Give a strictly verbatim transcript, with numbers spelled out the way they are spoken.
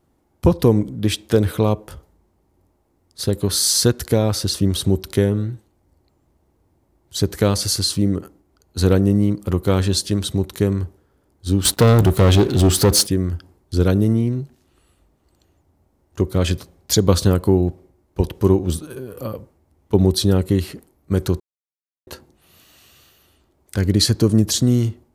Potom, když ten chlap se jako setká se svým smutkem, setká se se svým zraněním a dokáže s tím smutkem zůstat, dokáže zůstat s tím zraněním, dokáže třeba s nějakou podporou a pomocí nějakých metod. Tak když se to vnitřní